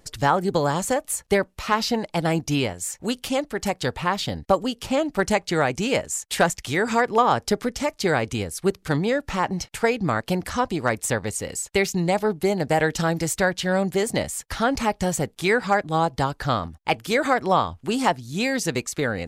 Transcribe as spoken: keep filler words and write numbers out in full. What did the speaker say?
Valuable assets? Their passion and ideas. We can't protect your passion, but we can protect your ideas. Trust Gearhart Law to protect your ideas with premier patent, trademark, and copyright services. There's never been a better time to start your own business. Contact us at gearhart law dot com. At Gearhart Law, we have years of experience